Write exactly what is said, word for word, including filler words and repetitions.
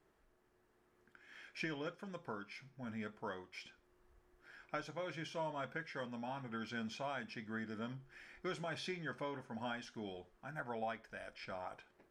She lit from the perch when he approached. "I suppose you saw my picture on the monitors inside," she greeted him. "It was my senior photo from high school. I never liked that shot."